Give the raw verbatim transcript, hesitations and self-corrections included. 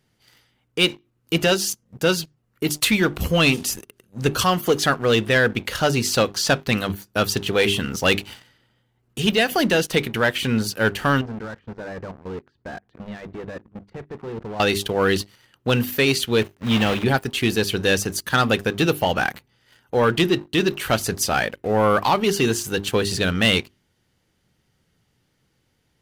It it does does it's to your point. The conflicts aren't really there because he's so accepting of, of situations. Like, he definitely does take directions or turns in directions that I don't really expect. And the idea that typically with a lot of these stories, when faced with, you know, you have to choose this or this, it's kind of like the do the fallback, or do the do the trusted side, or obviously this is the choice he's going to make.